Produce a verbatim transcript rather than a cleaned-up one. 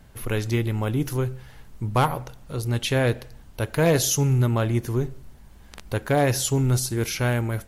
В разделе молитвы ба'д означает такая сунна молитвы, такая сунна, совершаемая в